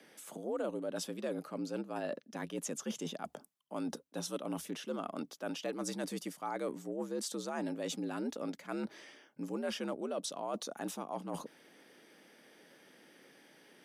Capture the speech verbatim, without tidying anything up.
froh darüber, dass wir wiedergekommen sind, weil da geht's jetzt richtig ab. Und das wird auch noch viel schlimmer. Und dann stellt man sich natürlich die Frage, wo willst du sein, in welchem Land? Und kann ein wunderschöner Urlaubsort einfach auch noch